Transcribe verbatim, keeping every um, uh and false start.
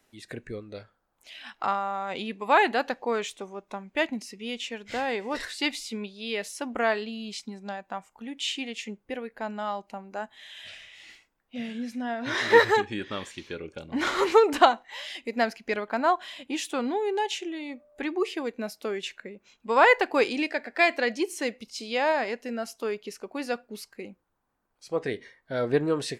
И Скорпион, да. А, и бывает, да, такое, что вот там пятница вечер, да, и вот все в семье собрались, не знаю, там включили что-нибудь, Первый канал, там, да, я не знаю. Вьетнамский Первый канал. Ну да, вьетнамский Первый канал. И что, ну и начали прибухивать настоечкой. Бывает такое? Или какая традиция питья этой настойки? С какой закуской? Смотри, вернемся